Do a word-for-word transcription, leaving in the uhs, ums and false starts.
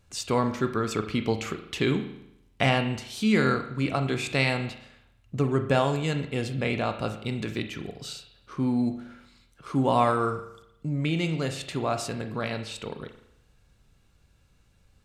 stormtroopers are people tr- too. And here we understand the rebellion is made up of individuals who, who are meaningless to us in the grand story.